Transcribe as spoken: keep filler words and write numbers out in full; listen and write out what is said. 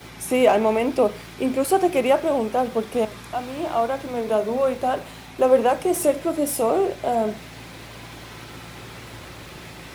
Sí, al momento. Incluso te quería preguntar, porque a mí, ahora que me gradúo y tal, la verdad que ser profesor, eh,